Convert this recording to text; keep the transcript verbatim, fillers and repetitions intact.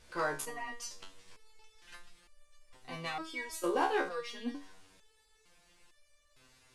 card set. And now here's the leather version.